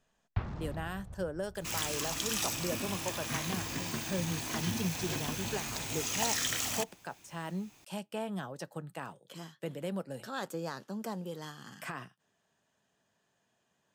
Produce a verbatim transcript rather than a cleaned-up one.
เดี๋ยวนะเธอเลิกกันไปแล้วเพิ่งสองเดือนเพิ่งมาคบกับฉันน่ะเธอมีฉันจริงๆแล้วหรือเปล่าหรือแค่คบกับฉันแค่แก้เหงาจากคนเก่าเป็นไปได้หมดเลยเขาอาจจะอยากต้องการเวลาค่ะ